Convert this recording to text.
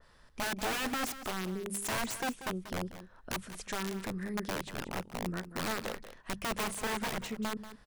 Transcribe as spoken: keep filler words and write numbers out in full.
The adorable Bond, seriously thinking of withdrawing from her engagement with Mark Wilder, had Cabeza entered